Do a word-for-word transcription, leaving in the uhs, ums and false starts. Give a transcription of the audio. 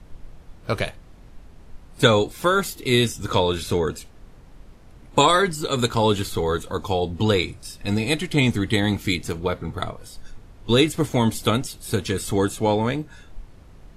Okay. So, first is the College of Swords. Bards of the College of Swords are called blades, and they entertain through daring feats of weapon prowess. Blades perform stunts such as sword swallowing,